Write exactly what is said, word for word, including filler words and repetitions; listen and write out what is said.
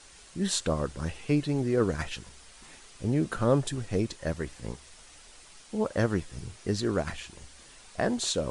You start by hating the irrational, and you come to hate everything. For everything is irrational, and so